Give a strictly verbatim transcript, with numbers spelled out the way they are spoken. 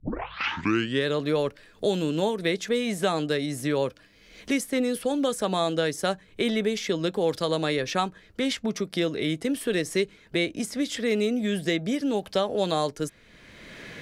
yer alıyor. Onu Norveç ve İzlanda izliyor. Listenin son basamağında ise elli beş yıllık ortalama yaşam, beş buçuk yıl eğitim süresi ve İsviçre'nin yüzde bir nokta on altı.